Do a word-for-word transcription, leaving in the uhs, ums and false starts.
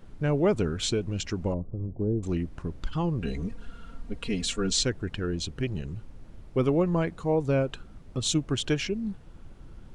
Now whether, said Mister Boffin, gravely propounding the case for his secretary's opinion, whether one might call that a superstition?